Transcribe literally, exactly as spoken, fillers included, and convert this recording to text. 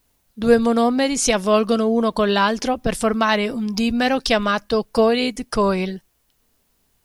Due monomeri si avvolgono uno con l'altro per formare un dimero chiamato coiled coil.